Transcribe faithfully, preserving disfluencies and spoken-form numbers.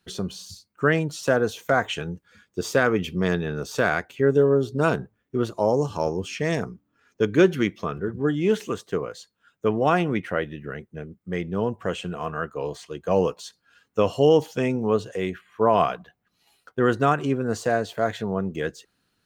some strange satisfaction to savage men in the sack. Here there was none. It was all a hollow sham. The goods we plundered were useless to us. The wine we tried to drink made no impression on our ghostly gullets. The whole thing was a fraud. There was not even the satisfaction one gets